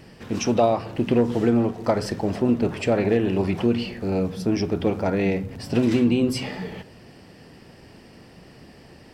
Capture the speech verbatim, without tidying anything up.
În ciuda tuturor problemelor cu care se confruntă, picioare grele, lovituri, sunt jucători care strâng din dinți.